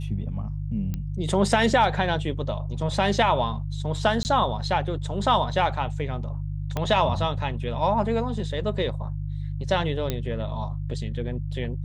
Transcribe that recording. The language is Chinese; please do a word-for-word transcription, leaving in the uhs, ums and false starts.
区别吗？嗯，你从山下看上去不陡，你从山下往从山上往下，就从上往下看非常陡，从下往上看你觉得哦这个东西谁都可以滑，你站上去之后你就觉得哦不行，这跟这跟